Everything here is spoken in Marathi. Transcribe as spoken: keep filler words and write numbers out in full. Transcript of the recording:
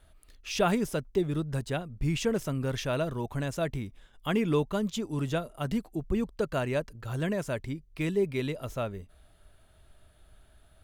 शाही सत्तेविरुद्धच्या भीषण संघर्षाला रोखण्यासाठी आणि लोकांची ऊर्जा अधिक उपयुक्त कार्यात घालण्यासाठी केले गेले असावे.